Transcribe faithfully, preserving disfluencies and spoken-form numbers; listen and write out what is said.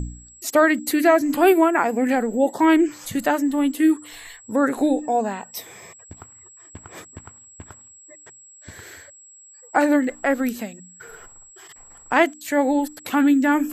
Started two thousand twenty-one, I learned how to wall climb. two thousand twenty-two, vertical, all that. I learned everything. I had struggles coming down